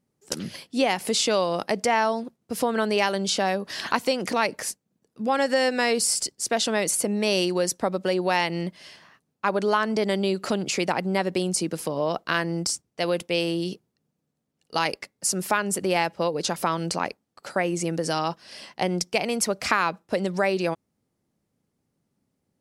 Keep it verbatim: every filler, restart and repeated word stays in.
them. Yeah, for sure. Adele performing on the Ellen Show. I think like one of the most special moments to me was probably when I would land in a new country that I'd never been to before, and there would be like some fans at the airport, which I found like crazy and bizarre, and getting into a cab, putting the radio on